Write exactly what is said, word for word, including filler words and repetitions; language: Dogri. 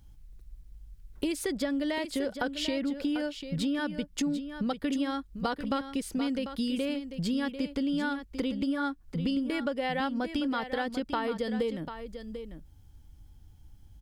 इस जंगलै च अकशेरूकीय जि'यां बिच्चूं, मकड़ियां, बक्ख बक्ख किस्में दे कीड़े जि'यां तितलियां, त्रिड्डियां, बींडे बगैरा मती मात्तरा च पाए जंदे न।